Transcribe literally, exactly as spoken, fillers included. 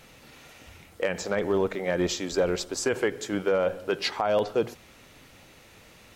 And tonight we're looking at issues that are specific to the, the childhood